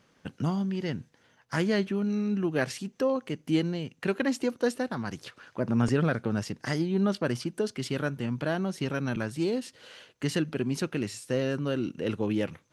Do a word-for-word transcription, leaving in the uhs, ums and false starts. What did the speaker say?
No, miren, ahí hay un lugarcito que tiene, creo que en este tiempo todo está en amarillo, cuando nos dieron la recomendación. Ahí hay unos barecitos que cierran temprano, cierran a las diez, que es el permiso que les está dando el, el gobierno.